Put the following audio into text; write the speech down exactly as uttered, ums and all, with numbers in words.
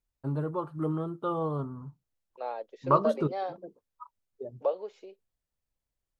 Thunderbolts belum nonton. Nah, justru bagus tadinya tuh. Bagus sih.